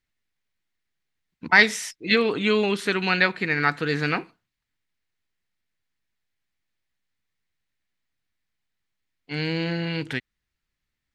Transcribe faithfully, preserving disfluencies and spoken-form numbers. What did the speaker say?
Mas e o, e o ser humano é o que, né? Natureza, não? Hum, tô-